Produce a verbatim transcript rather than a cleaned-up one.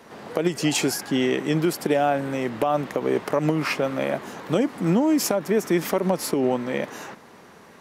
политические, индустриальные, банковые, промышленные, ну и, ну и соответственно, информационные.